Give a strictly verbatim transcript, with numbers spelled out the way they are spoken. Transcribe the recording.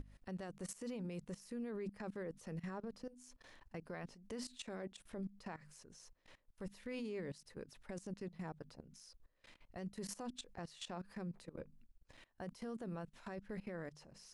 and that the city may the sooner recover its inhabitants, I grant a discharge from taxes for three years to its present inhabitants, and to such as shall come to it, until the month Hyperheretus,